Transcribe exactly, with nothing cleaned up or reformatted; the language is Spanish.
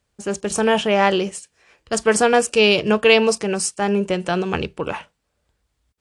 las personas reales, las personas que no creemos que nos están intentando manipular.